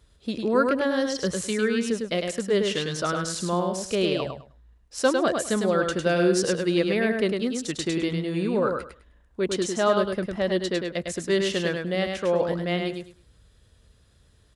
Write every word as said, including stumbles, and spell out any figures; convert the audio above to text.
He organized a series of exhibitions on a small scale, somewhat similar to those of the American Institute in New York, which has held a competitive exhibition of natural and manufactured